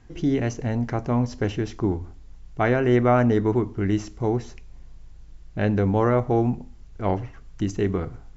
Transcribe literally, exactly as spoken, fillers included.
P S N Katong Special School, Paya Lebar Neighbourhood Police Post and the Moral Home of Disabled.